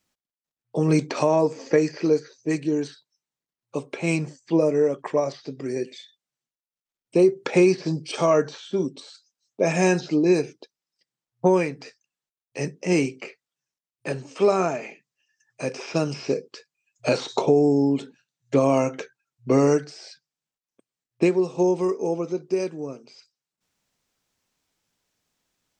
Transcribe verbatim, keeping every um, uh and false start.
Only tall, faceless figures of pain flutter across the bridge. They pace in charred suits. The hands lift, point, and ache, and fly at sunset as cold, dark birds. They will hover over the dead ones,